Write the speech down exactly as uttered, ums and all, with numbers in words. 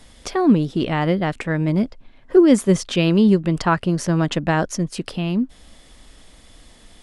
"Tell me," he added after a minute, "who is this Jamie you've been talking so much about since you came?"